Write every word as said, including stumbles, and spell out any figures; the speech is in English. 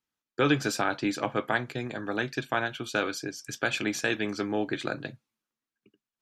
Building societies offer banking and related financial services, especially savings and mortgage lending.